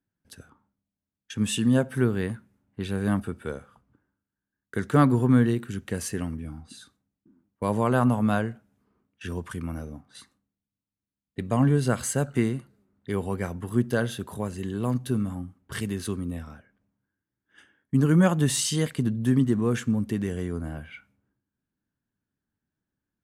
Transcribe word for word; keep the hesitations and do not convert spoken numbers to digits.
Je me suis mis à pleurer et j'avais un peu peur. Quelqu'un a grommelé que je cassais l'ambiance. Pour avoir l'air normal, j'ai repris mon avance. Des banlieusards sapaient et au regard brutal se croisaient lentement près des eaux minérales. Une rumeur de cirque et de demi-débauche montait des rayonnages.